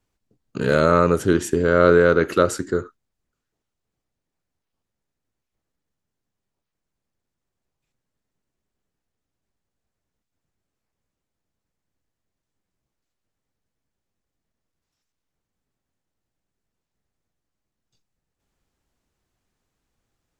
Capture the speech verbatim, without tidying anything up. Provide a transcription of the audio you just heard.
Ja, natürlich, der, ja, der, der Klassiker.